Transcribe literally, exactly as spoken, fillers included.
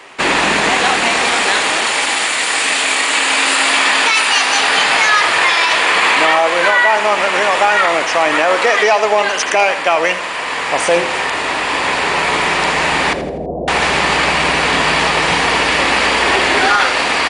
No, we're not going on. We're not going on a train now. We'll get the other one that's go going, I think.